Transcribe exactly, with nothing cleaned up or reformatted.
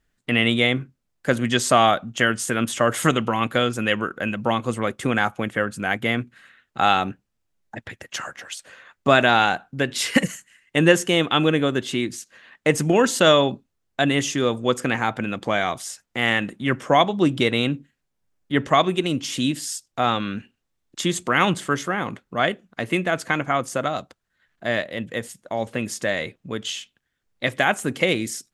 in any game, because we just saw Jarrett Stidham start for the Broncos, and they were and the Broncos were like two and a half point favorites in that game. Um, I picked the Chargers, but uh, the in this game I'm going to go the Chiefs. It's more so an issue of what's going to happen in the playoffs, and you're probably getting you're probably getting Chiefs um, Chiefs Browns first round, right? I think that's kind of how it's set up, uh, and if all things stay, which if that's the case,